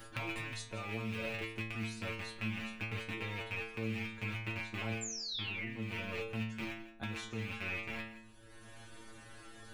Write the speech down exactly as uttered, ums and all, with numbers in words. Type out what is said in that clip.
Almost I wonder if the priests are displeased because the heir to the throne has connected his life with a woman of another country and a strange religion.